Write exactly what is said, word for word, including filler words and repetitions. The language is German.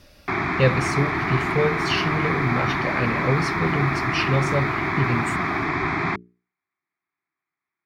Er besuchte die Volksschule und machte eine Ausbildung zum Schlosser in den